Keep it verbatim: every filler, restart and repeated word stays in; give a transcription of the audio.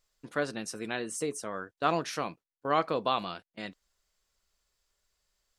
presidents of the United States are Donald Trump, Barack Obama, and